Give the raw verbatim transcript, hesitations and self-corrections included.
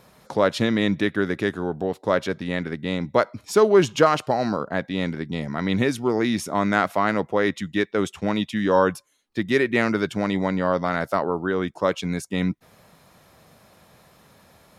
clutch. Him and Dicker, the kicker, were both clutch at the end of the game, but so was Josh Palmer at the end of the game. I mean, his release on that final play to get those twenty-two yards, to get it down to the twenty-one yard line, I thought were really clutch in this game.